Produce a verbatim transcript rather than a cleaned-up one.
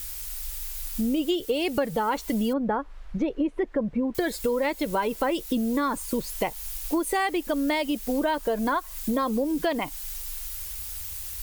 मिगी एह् बर्दाश्त निं होंदा जे इस कंप्यूटर स्टोरै च वाईफाई इन्ना सुस्त ऐ। कुसै बी कम्मै गी पूरा करना नामुमकन ऐ।